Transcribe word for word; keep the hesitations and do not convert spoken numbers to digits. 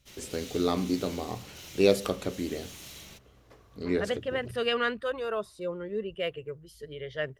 sta in quell'ambito, ma riesco a capire. Ma Riesco a perché capire. penso che un Antonio Rossi o uno Yuri Keke che ho visto di recente